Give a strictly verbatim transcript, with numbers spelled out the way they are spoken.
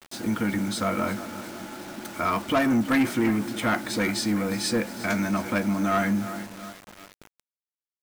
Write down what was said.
including the solo. Uh, I'll play them briefly with the track so you see where they sit, and then I'll play them on their own